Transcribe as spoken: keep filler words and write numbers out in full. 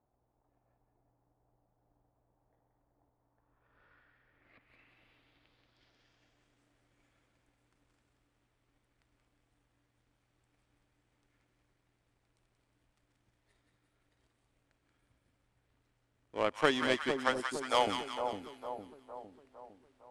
Lord, I pray you make your presence known